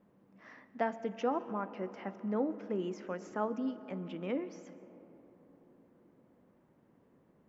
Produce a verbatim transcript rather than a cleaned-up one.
Does the job market have no place for Saudi engineers?